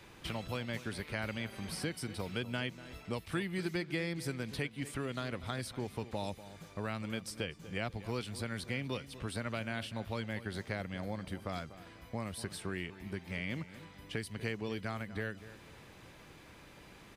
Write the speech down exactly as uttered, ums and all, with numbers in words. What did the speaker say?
National Playmakers Academy from six until midnight. They'll preview the big games and then take you through a night of high school football around the Mid-State. The Apple Collision Center's Game Blitz, presented by National Playmakers Academy on one oh two point five, one oh six point three The Game. Chase McCabe, Willie Donick, Derek